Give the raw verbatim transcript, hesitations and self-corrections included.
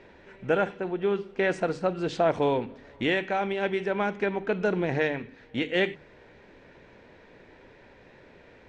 दरख्त वजूद के सरसब्ज शाखों, ये कामयाबी जमात के मुकद्दर में है। ये एक